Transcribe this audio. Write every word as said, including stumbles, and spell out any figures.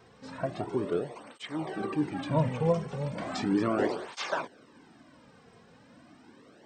살짝 홀드. 지금 느낌 괜찮아. 어, 좋아, 좋아. 지금 이 상황에서 딱